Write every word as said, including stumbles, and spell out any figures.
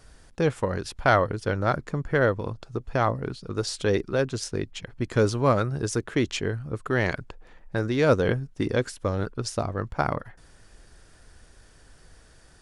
Therefore its powers are not comparable to the powers of the state legislature, because one is the creature of grant, and the other the exponent of sovereign power.